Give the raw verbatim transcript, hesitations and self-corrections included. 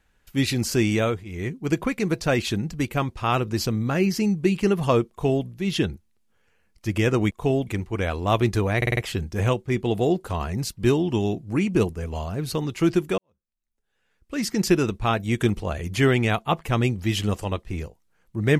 Vision C E O here with a quick invitation to become part of this amazing beacon of hope called Vision. Together we call can put our love into action to help people of all kinds build or rebuild their lives on the truth of God. Please consider the part you can play during our upcoming Vision-a-thon appeal. Remember